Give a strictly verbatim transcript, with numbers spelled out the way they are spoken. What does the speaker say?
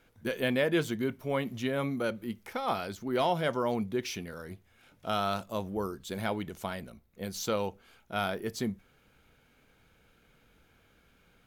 And that is a good point, Jim, uh, because we all have our own dictionary uh, of words and how we define them. And so uh, it's important.